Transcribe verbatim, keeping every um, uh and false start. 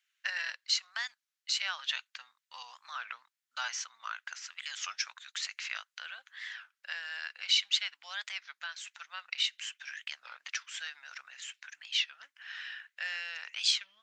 Eee, şimdi ben şey alacaktım, o malum Dyson markası. Biliyorsun çok yüksek fiyatları. Eee, eşim şeydi, bu arada evi ben süpürmem, eşim süpürür genelde. Çok sevmiyorum ev süpürme işini. Eee, eşim